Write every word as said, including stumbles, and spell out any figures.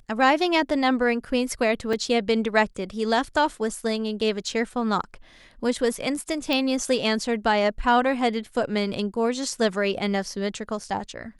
Arriving at the number in Queen Square to which he had been directed, he left off whistling and gave a cheerful knock, which was instantaneously answered by a powder-headed footman in gorgeous livery and of symmetrical stature.